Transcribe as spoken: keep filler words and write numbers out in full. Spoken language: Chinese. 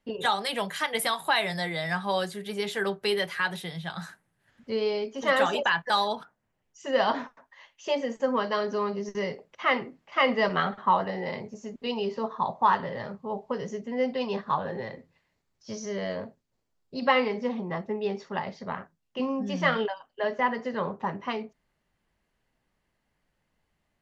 找那种看着像坏人的人，然后就这些事儿都背在他的身上，对，就像现就找一把刀。是的，现实生活当中就是看看着蛮好的人，就是对你说好话的人，或或者是真正对你好的人，其实一般人就很难分辨出来，是吧？跟就嗯，像哪哪吒的这种反派